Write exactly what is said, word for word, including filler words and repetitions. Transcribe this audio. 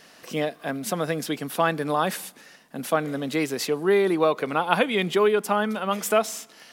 looking at um, some of the things we can find in life and finding them in Jesus, you're really welcome. And I, I hope you enjoy your time amongst us.